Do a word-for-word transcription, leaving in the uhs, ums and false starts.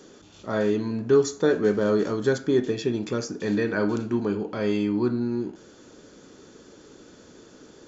I'm those type whereby I will I will just pay attention in class and then I won't do my ho~ I won't